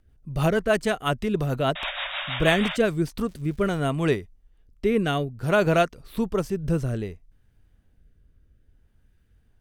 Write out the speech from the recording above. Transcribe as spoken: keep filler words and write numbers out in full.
भारताच्या आतील भागात ब्रँडच्या विस्तृत विपणनामुळे ते नाव घराघरात सुप्रसिद्ध झाले.